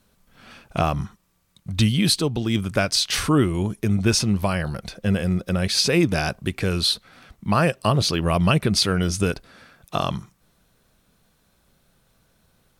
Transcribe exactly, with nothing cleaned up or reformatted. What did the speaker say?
Um, do you still believe that that's true in this environment? And and and I say that because my honestly, Rob, my concern is that um,